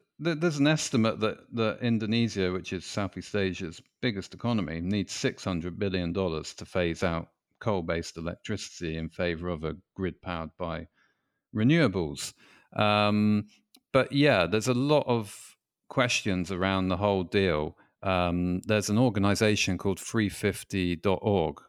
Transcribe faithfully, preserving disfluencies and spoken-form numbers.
there's an estimate that, that Indonesia, which is Southeast Asia's biggest economy, needs six hundred billion dollars to phase out coal-based electricity in favor of a grid powered by renewables. Um, but yeah, there's a lot of questions around the whole deal. Um, there's an organization called three fifty dot org,